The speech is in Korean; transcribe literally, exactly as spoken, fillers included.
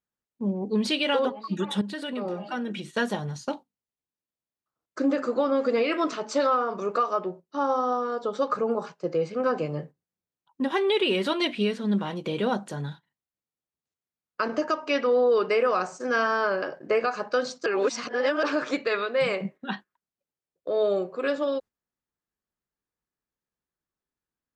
어 음식이라도 또 무 전체적인 어. 물가는 비싸지 않았어? 근데 그거는 그냥 일본 자체가 물가가 높아져서 그런 것 같아 내 생각에는. 근데 환율이 예전에 비해서는 많이 내려왔잖아. 안타깝게도 내려왔으나 내가 갔던 시절 옷이 잘 안 올라갔기 때문에 어 그래서